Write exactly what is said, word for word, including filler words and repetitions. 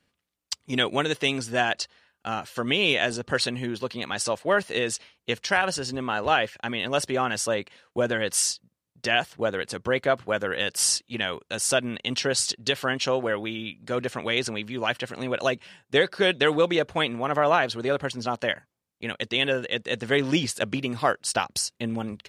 you know, one of the things that uh, for me as a person who's looking at my self-worth is if Travis isn't in my life, I mean, and let's be honest, like whether it's death, whether it's a breakup, whether it's, you know, a sudden interest differential where we go different ways and we view life differently, like there could, there will be a point in one of our lives where the other person's not there. You know, at the end of the, at, at the very least, a beating heart stops in one